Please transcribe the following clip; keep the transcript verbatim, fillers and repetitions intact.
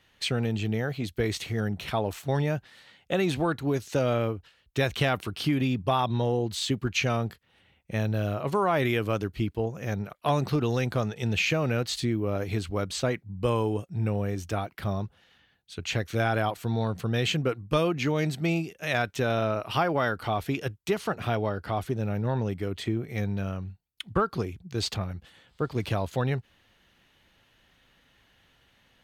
He's an engineer. He's based here in California, and he's worked with uh, Death Cab for Cutie, Bob Mould, Superchunk, and uh, a variety of other people. And I'll include a link on in the show notes to uh, his website, bo noise dot com. So check that out for more information. But Bo joins me at uh, Highwire Coffee, a different Highwire Coffee than I normally go to in um, Berkeley this time, Berkeley, California.